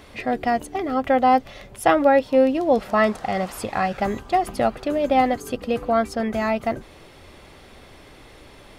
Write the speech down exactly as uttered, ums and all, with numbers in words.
shortcuts, and after that somewhere here you will find N F C icon. Just to activate the N F C, click once on the icon